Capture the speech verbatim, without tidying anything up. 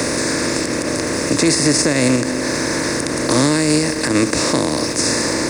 And Jesus is saying, I am part